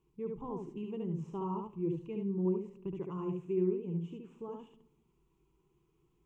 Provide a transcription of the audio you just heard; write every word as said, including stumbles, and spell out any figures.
your pulse even and soft, your skin moist, but your eye fiery and cheek flushed.